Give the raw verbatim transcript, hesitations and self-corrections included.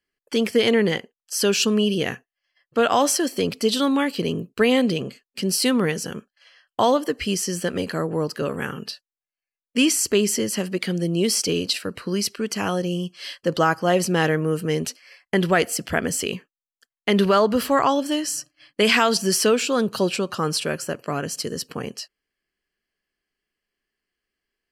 Think the internet, social media, but also think digital marketing, branding, consumerism, all of the pieces that make our world go around. These spaces have become the new stage for police brutality, the Black Lives Matter movement, and white supremacy. And well before all of this, they housed the social and cultural constructs that brought us to this point.